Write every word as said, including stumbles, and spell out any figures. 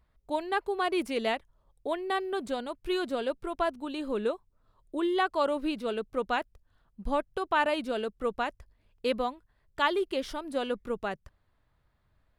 কন্যাকুমারী জেলার অন্যান্য জনপ্রিয় জলপ্রপাতগুলি হল উল্লাকরভি জলপ্রপাত, ভট্টপারাই জলপ্রপাত এবং কালিকেশম জলপ্রপাত।